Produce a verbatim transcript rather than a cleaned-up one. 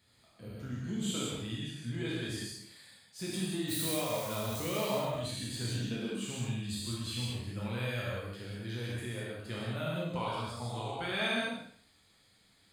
euh, plus qu'une seule prise, l'U S B-C. C'est une vieille histoire, là encore, hein, puisqu'il s'agit de l'adoption d'une disposition qui était dans l'air, euh, qui avait déjà été adoptée en amont par les instances européennes.